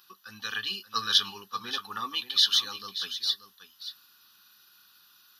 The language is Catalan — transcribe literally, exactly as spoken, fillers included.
endarrerir el desenvolupament econòmic i social del país.